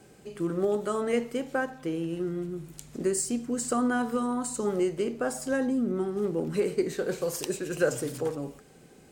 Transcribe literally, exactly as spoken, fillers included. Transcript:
Tout le monde en est épaté. De six pouces en avance, on est dépasse l'alignement. Bon, mais je ne sais pas non plus.